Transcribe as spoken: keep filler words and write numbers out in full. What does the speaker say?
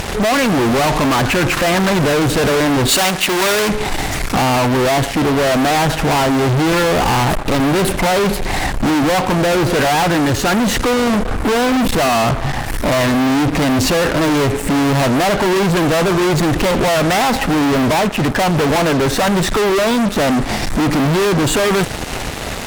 Good morning. We welcome our church family, those that are in the sanctuary. Uh, we ask you to wear a mask while you're here uh, in this place. We welcome those that are out in the Sunday school rooms. Uh, and you can certainly, if you have medical reasons, other reasons, can't wear a mask, we invite you to come to one of the Sunday school rooms and you can hear the service